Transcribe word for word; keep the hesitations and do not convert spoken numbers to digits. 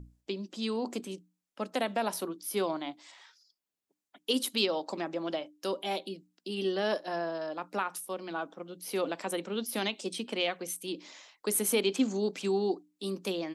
in più che ti porterebbe alla soluzione. H B O, come abbiamo detto, è il, il, uh, la platform, la, produzio- la casa di produzione che ci crea questi, queste serie tivù più intense.